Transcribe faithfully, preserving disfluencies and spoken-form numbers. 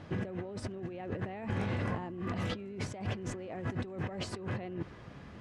There was no way out of there. Um, a few seconds later, the door burst open.